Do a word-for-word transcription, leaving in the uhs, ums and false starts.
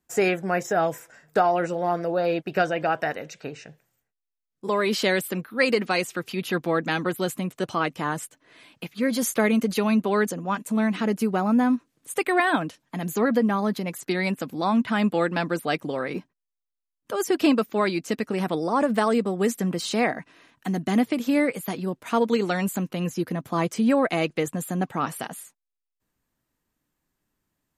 saved myself dollars along the way because I got that education. Lori shares some great advice for future board members listening to the podcast. If you're just starting to join boards and want to learn how to do well on them, stick around and absorb the knowledge and experience of longtime board members like Lori. Those who came before you typically have a lot of valuable wisdom to share, and the benefit here is that you'll probably learn some things you can apply to your ag business in the process.